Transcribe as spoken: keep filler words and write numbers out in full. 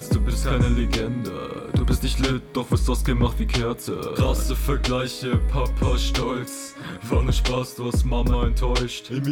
Du bist keine Legende, du bist nicht lit, doch wirst ausgemacht wie Kerze. Krasse Vergleiche, Papa stolz, war nur Spaß, du hast Mama enttäuscht.